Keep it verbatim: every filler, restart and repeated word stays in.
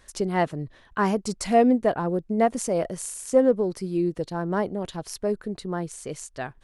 in heaven, I had determined that I would never say a syllable to you that I might not have spoken to my sister.